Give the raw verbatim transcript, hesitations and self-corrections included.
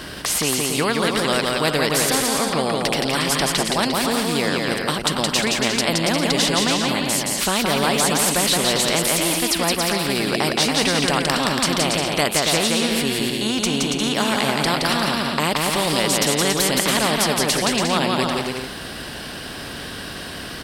See, your lip look, whether it's subtle or bold, can last up to one full year with optimal treatment and no additional maintenance. Find a licensed specialist and see if it's right for you at Juvederm dot com today. That's J U V E D E R M dot com. Add fullness to lips and adults over twenty-one with